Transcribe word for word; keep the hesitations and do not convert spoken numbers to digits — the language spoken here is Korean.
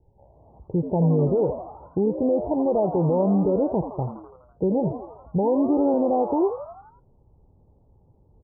뒷산리에로 웃음을 선물하고 먼 데를 갔다. 또는 먼 길을 오느라고